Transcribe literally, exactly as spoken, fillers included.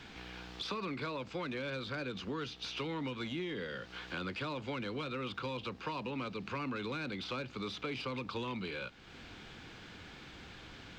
Southern California has had its worst storm of the year, and the California weather has caused a problem at the primary landing site for the Space Shuttle Columbia.